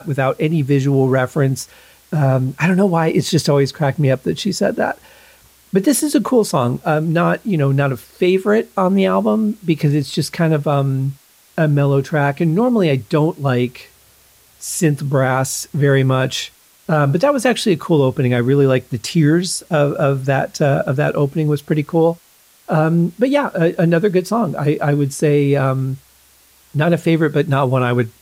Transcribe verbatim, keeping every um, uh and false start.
without any visual reference. Um, I don't know why. It's just always cracked me up that she said that. But this is a cool song. Um, not, you know, not a favorite on the album because it's just kind of um, a mellow track. And normally I don't like synth brass very much. Uh, but that was actually a cool opening. I really liked the tears of, of that uh, of that opening was pretty cool. Um, but yeah, a, another good song. I, I would say um, not a favorite, but not one I would